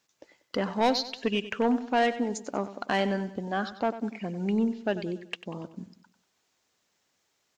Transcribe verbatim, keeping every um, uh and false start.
Der Horst für die Turmfalken ist auf einen benachbarten Kamin verlegt worden.